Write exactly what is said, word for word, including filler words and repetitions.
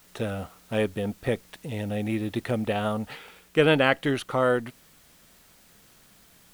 uh, I had been picked and I needed to come down, get an actor's card,